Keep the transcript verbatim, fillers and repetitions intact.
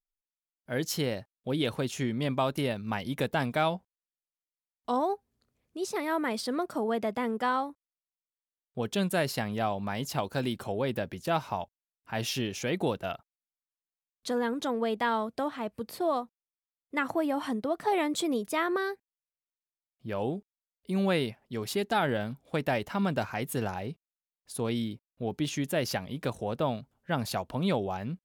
而且我也会去面包店买一个蛋糕。哦，你想要买什么口味的蛋糕？我正在想要买巧克力口味的比较好，还是水果的？这两种味道都还不错。那会有很多客人去你家吗？有，因为有些大人会带他们的孩子来，所以我必须再想一个活动让小朋友玩。